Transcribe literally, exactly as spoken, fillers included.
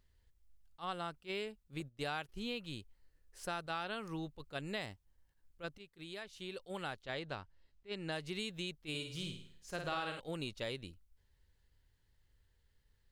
हालांके विद्यार्थियें गी सधारण रूप कन्नै प्रतिक्रियाशील होना चाहिदा ते नजरी दी तेजी सधारण होनी चाहिदी।